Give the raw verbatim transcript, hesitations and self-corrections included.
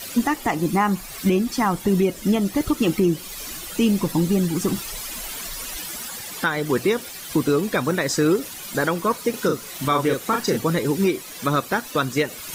công tác tại Việt Nam đến chào từ biệt nhân kết thúc nhiệm kỳ. Tin của phóng viên Vũ Dũng. Tại buổi tiếp, Thủ tướng cảm ơn đại sứ đã đóng góp tích cực vào việc phát triển quan hệ hữu nghị và hợp tác toàn diện